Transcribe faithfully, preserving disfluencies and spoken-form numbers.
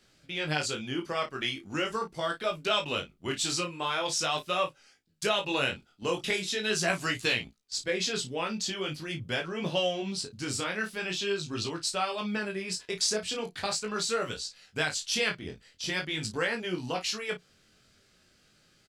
has a new property, River Park of Dublin, which is a mile south of Dublin. Location is everything. Spacious one, two, and three bedroom homes, designer finishes, resort-style amenities, exceptional customer service. That's Champion. Champion's brand new luxury